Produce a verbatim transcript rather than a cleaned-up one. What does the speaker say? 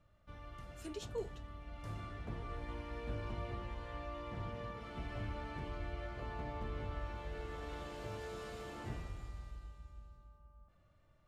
Finde ich gut.